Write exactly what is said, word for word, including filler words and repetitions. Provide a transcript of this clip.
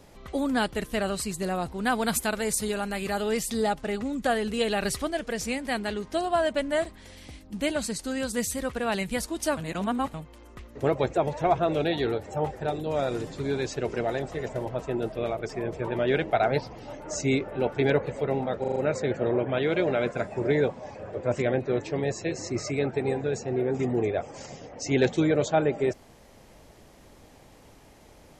Una tercera dosis de la vacuna. Buenas tardes, soy Yolanda Guirado. Es la pregunta del día y la responde el presidente andaluz. Todo va a depender de los estudios de seroprevalencia. Escucha, mamá. Bueno, pues estamos trabajando en ello. Lo que estamos esperando al estudio de seroprevalencia que estamos haciendo en todas las residencias de mayores para ver si los primeros que fueron a vacunarse, que fueron los mayores, una vez transcurrido pues, prácticamente ocho meses, si siguen teniendo ese nivel de inmunidad. Si el estudio nos sale que es